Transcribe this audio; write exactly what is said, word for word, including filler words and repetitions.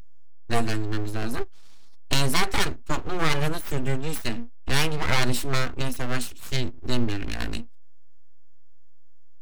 değerlendirmemiz lazım. E, zaten toplum varlığını sürdürdüyse herhangi bir ayrışma, bir savaş bir şey demiyorum yani.